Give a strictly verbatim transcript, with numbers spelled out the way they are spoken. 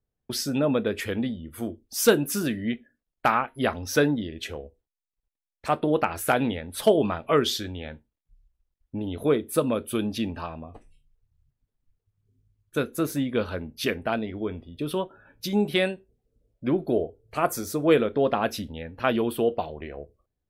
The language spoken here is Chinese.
不是那么的全力以赴，甚至于打养生野球，他多打三年，凑满二十年，你会这么尊敬他吗？这这是一个很简单的一个问题，就是说，今天如果他只是为了多打几年，他有所保留，